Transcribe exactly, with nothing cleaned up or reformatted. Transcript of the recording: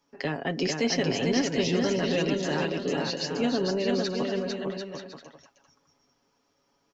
que existeixen eines que ajuden a realitzar la gestió de manera més correcta.